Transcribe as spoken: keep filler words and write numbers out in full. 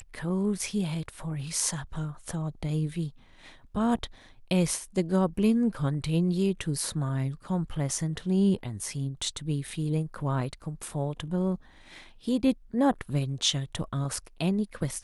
coals he had for his supper, thought Davy. But as the goblin continued to smile complacently and seemed to be feeling quite comfortable, he did not venture to ask any questions.